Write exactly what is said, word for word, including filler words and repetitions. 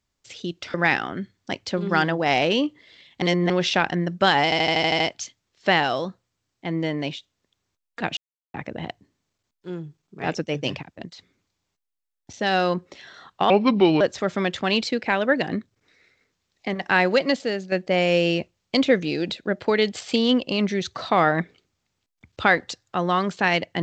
he turned around, like to mm-hmm. run away, and then was shot in the butt, fell, and then they got shot in the back of the head. Mm, right. That's what they think happened. So all the bullets were from a twenty-two caliber gun, and eyewitnesses that they interviewed reported seeing Andrew's car parked alongside a